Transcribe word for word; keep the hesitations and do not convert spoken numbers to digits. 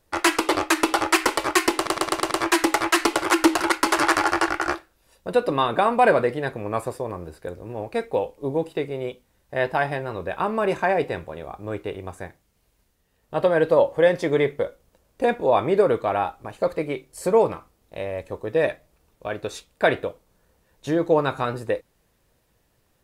ちょっとまあ頑張ればできなくもなさそうなんですけれども、結構動き的に大変なので、あんまり速いテンポには向いていません。まとめると、フレンチグリップ。テンポはミドルから比較的スローな曲で、割としっかりと重厚な感じで